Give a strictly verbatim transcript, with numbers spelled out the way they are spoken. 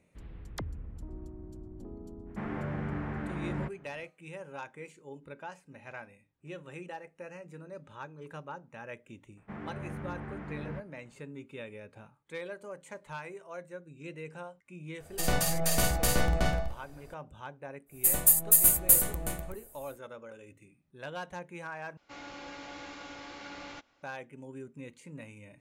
तो ये movie direct की है राकेश ओम प्रकाश मेहरा ने। ये वही डायरेक्टर हैं जिन्होंने भाग मिल्खा भाग डायरेक्ट की थी और इस बात को ट्रेलर में मेंशन भी किया गया था। ट्रेलर तो अच्छा था ही, और जब ये देखा कि ये फिल्म भाग मिल्खा भाग डायरेक्ट की है तो इस वजह से उम्मीद थोड़ी और ज्यादा बढ़ गई थी। लगा था कि हाँ यार की मूवी उतनी अच्छी नहीं है।